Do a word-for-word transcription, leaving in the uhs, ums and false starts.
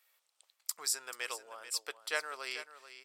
was in the middle ones, but generally